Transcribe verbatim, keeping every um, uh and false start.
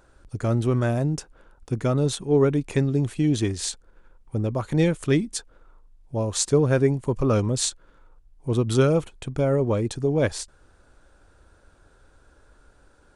The guns were manned, the gunners already kindling fuses, when the buccaneer fleet, while still heading for Palomas, was observed to bear away to the west.